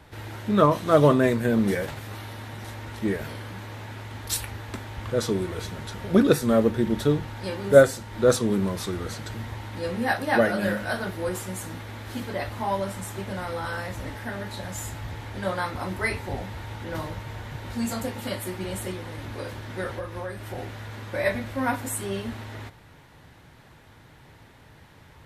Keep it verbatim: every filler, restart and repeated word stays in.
No, not gonna name him yet. Yeah. That's what we listening to. We listen to other people too. Yeah, we that's that's what we mostly listen to. Yeah, we have we have right other now. other voices and people that call us and speak in our lives and encourage us. You know, and I'm I'm grateful. You know, please don't take offense if you didn't say your name, but we're we're grateful for every prophecy